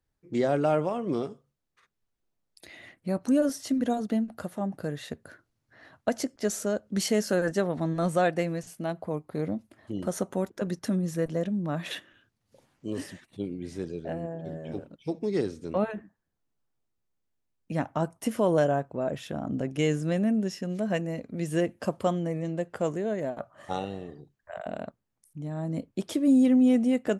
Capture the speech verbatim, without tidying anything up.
Bir yerler var mı? Ya bu yaz için biraz benim kafam karışık. Açıkçası bir şey söyleyeceğim ama nazar değmesinden korkuyorum. Hı, Pasaportta bütün vizelerim var. nasıl bütün vizelerin? Çok, Ee, çok mu gezdin? o ya aktif olarak var şu anda. Gezmenin dışında hani vize kapanın elinde kalıyor ya. Ha, Yani iki bin yirmi yediye kadar